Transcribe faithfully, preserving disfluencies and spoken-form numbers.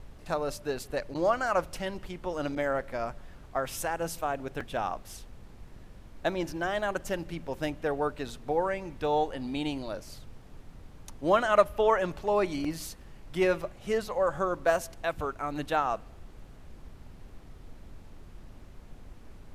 tell us this, that one out of ten people in America are satisfied with their jobs. That means nine out of ten people think their work is boring, dull, and meaningless. One out of four employees give his or her best effort on the job.